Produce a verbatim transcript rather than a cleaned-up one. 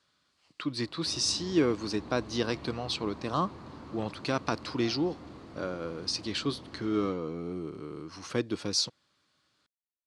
Toutes et tous ici, heu, vous êtes pas directement sur le terrain ou en tout cas pas tous les jours. Heu, c'est quelque chose que, heu, vous faites de façon